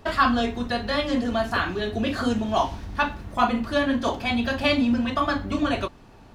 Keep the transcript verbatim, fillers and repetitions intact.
ทำเลยกูจะได้เงินเธอมาสามเดือนกูไม่คืนมึงหรอกถ้าความเป็นเพื่อนมันจบแค่นี้ก็แค่นี้มึงไม่ต้องมายุ่งอะไรกับ